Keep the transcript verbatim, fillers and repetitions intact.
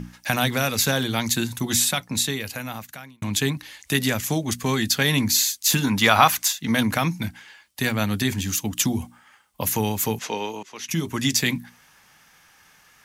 Han har ikke været der særlig lang tid. Du kan sagtens se, at han har haft gang i nogle ting. Det, de har fokus på i træningstiden, de har haft imellem kampene, det har været noget defensiv struktur. Og få, få, få, få styr på de ting.